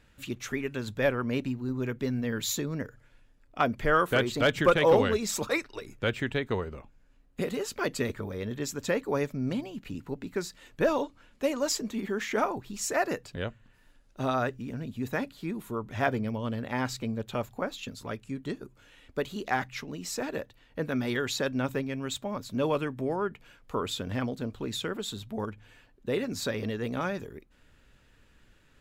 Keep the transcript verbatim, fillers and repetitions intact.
If you treated us better, maybe we would have been there sooner. I'm paraphrasing, that's, that's your but takeaway. Only slightly. That's your takeaway, though. It is my takeaway, and it is the takeaway of many people because, Bill, they listened to your show. He said it. Yep. Uh, you know, you thank you for having him on and asking the tough questions like you do. But he actually said it, and the mayor said nothing in response. No other board person, Hamilton Police Services Board, they didn't say anything either.